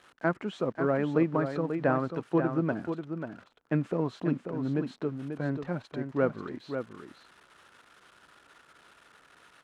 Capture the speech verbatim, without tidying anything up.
After supper, After I laid supper, myself I laid down myself at the foot of the mast, foot of the mast and fell asleep and fell in the midst of, in the midst fantastic, of fantastic reveries. reveries.